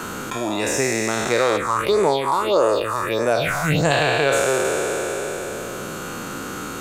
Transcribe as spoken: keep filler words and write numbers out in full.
Puglia, se vi mancherò in qualche modo,